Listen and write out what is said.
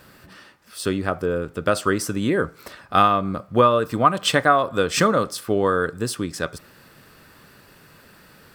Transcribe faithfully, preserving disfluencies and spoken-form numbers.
So you have the, the best race of the year. Um, well, if you want to check out the show notes for this week's episode,